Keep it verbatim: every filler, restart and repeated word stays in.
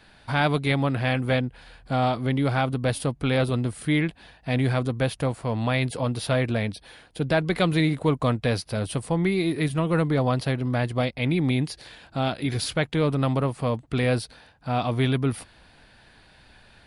have a game on hand when uh, when you have the best of players on the field and you have the best of uh, minds on the sidelines. So that becomes an equal contest. Uh, so for me, it's not going to be a one-sided match by any means, uh, irrespective of the number of uh, players uh, available.